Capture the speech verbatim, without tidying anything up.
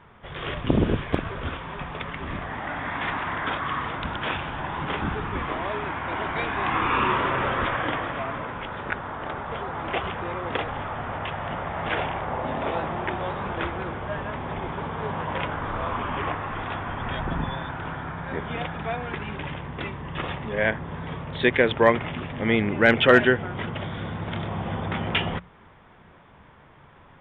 Yeah, sick as bronc. I mean, Ram Charger.